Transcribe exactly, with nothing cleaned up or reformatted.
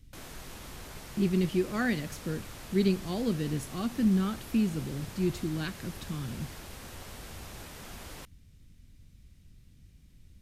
Even if you are an expert, reading all of it is often not feasible due to lack of time.